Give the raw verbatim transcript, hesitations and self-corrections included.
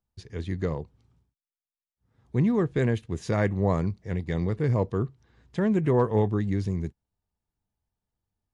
as you go. When you are finished with side one, and again with a helper, turn the door over using the